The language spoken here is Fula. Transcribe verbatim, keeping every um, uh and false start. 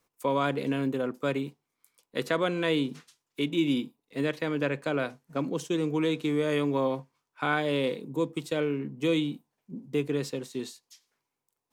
fawade e nanodiral pari e cabannayi e ɗiɗi e nder temedere kala gam ustude nguleyki weeyo ngo ha e goppical joyi degré celsius